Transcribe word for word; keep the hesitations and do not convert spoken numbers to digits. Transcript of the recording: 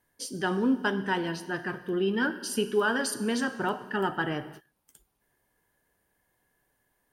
damunt pantalles de cartolina situades més a prop que la paret.